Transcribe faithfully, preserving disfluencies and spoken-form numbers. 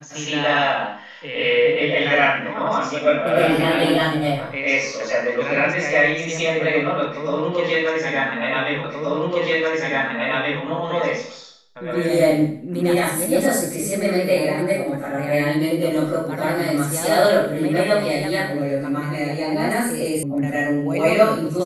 así la, eh, el, el grande, ¿no? Así, bueno, el grande, grande. Eso, o sea, de los grandes que hay siempre, ¿no? Lo que todo el mundo quiere dar ese grande, ¿no? Lo que todo el mundo quiere dar ese grande, ¿no? Uno, uno de esos. Bien, mira, si eso es suficientemente grande como para realmente no preocuparme demasiado, lo primero que haría, como lo que más me darían ganas, es comprar un vuelo, incluso